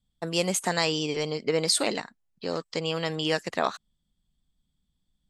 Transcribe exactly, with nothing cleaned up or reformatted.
también están ahí de, Vene- de Venezuela. Yo tenía una amiga que trabajaba.